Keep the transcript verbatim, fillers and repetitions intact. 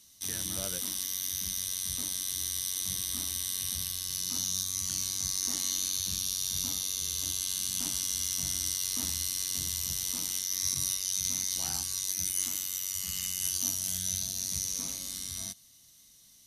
camera. Love it.